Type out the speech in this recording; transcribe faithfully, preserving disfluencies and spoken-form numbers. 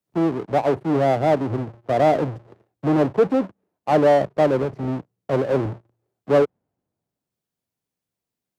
ضعوا فيها هذه الفرائد من الكتب على طلبة العلم.